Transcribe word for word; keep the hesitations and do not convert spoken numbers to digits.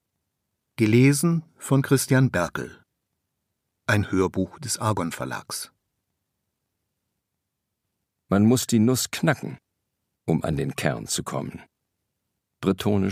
Gelesen von Christian Berkel. Ein Hörbuch des Argon Verlags. Man muss die Nuss knacken, um an den Kern zu kommen. Bretonisch